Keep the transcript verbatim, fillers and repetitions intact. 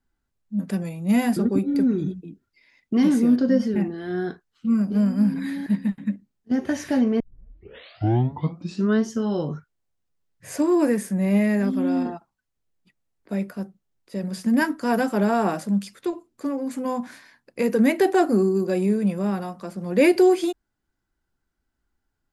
のためにね、そこ行ってもいいね、ですよ本当ですよね。ね。うんうえんうん。ー、ね、確かにめん買ってしまいそう。そうですね。だから、ね、いっぱい買っちゃいますね。なんか、だから、その聞くと、その、その、えっと、メンタルパークが言うには、なんかその冷凍品